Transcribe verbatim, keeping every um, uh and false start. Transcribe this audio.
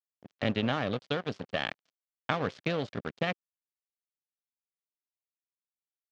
and denial of service attacks. Our skills to protect